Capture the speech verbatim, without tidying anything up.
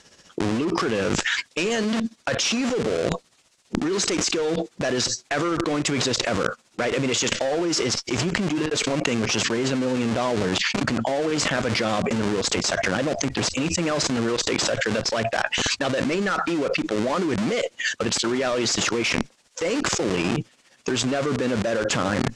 lucrative, and achievable real estate skill that is ever going to exist ever, right? I mean, it's just always is, if you can do this one thing, which is raise a million dollars, you can always have a job in the real estate sector. And I don't think there's anything else in the real estate sector that's like that. Now, that may not be what people want to admit, but it's the reality of the situation. Thankfully, there's never been a better time